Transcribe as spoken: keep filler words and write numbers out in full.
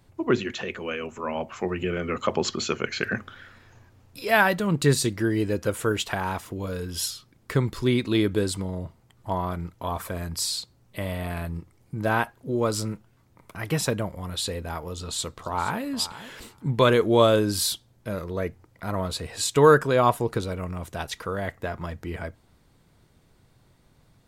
What was your takeaway overall before we get into a couple specifics here? Yeah, I don't disagree that the first half was completely abysmal on offense, and that wasn't, I guess I don't want to say that was a surprise, surprise. but it was uh, like, I don't want to say historically awful because I don't know if that's correct. That might be hype.